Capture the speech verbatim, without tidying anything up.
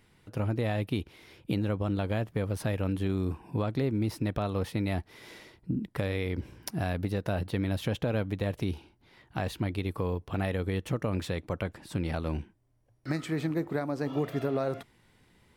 रहँदै आएकी इन्द्रवन लगायत व्यवसायी रन्जु वाग्ले मिस नेपाल ओसेनियाका विजेता जमिना श्रेष्ठ र विद्यार्थी आयुष्मा गिरीको भनाइरहेको यो छोटो अंश एकपटक सुनिहालौँ। मेन्सुरेसनकै कुरामा चाहिँ गोठभित्र लगेर